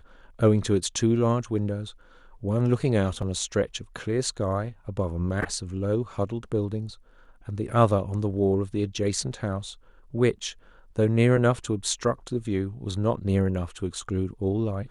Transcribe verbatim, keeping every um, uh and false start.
owing to its two large windows, one looking out on a stretch of clear sky above a mass of low huddled buildings, and the other on the wall of the adjacent house, which, though near enough to obstruct the view, was not near enough to exclude all light.